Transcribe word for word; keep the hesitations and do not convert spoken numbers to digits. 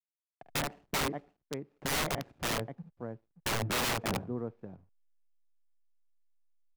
Express, Express, Express, and Duracell.